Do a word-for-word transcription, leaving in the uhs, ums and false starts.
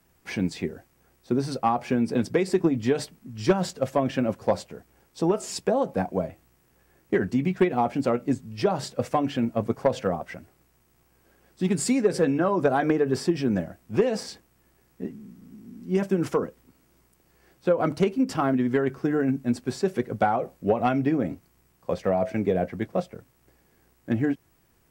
options here. So this is options, and it's basically just, just a function of cluster. So let's spell it that way. Here, dbCreateOptions are, is just a function of the cluster option. So you can see this and know that I made a decision there. This, you have to infer it. So I'm taking time to be very clear and, and specific about what I'm doing. Cluster option, get attribute cluster. And here's